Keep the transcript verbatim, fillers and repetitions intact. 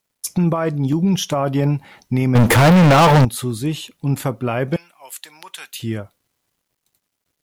Die ersten beiden Jugendstadien nehmen keine Nahrung zu sich und verbleiben auf dem Muttertier.